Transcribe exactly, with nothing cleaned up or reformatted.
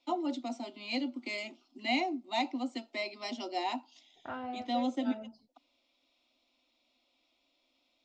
não vou te passar o dinheiro, porque, né, vai que você pega e vai jogar. Ah, é então, verdade. Você me